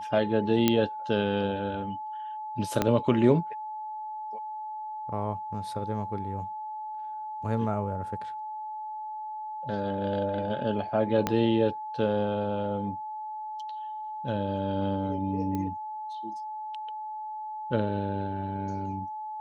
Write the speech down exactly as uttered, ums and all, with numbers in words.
الحاجة ديت آه، بنستخدمها كل يوم. اه بنستخدمها كل يوم، مهمة أوي على فكرة. آه، الحاجة ديت آه، آه، آه،